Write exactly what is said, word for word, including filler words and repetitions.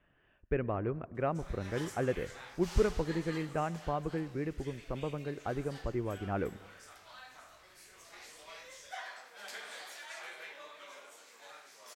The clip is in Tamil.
பெரும்பாலும் கிராமப்புறங்கள் அல்லது உட்புற பகுதிகளில்தான் பாம்புகள் வீடு புகும் சம்பவங்கள் அதிகம் பதிவாகினாலும்